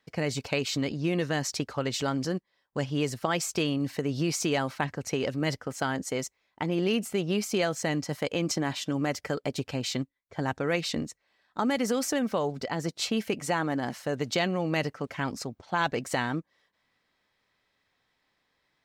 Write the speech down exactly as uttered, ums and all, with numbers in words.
education at University College London, where he is Vice Dean for the U C L Faculty of Medical Sciences, and he leads the U C L Centre for International Medical Education Collaborations. Ahmed is also involved as a Chief Examiner for the General Medical Council P L A B exam.